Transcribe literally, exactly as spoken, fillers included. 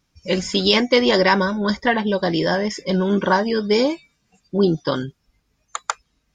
El siguiente diagrama muestra a las localidades en un radio de de Winton.